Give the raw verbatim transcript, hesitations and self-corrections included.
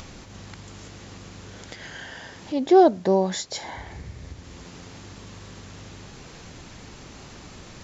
идет дождь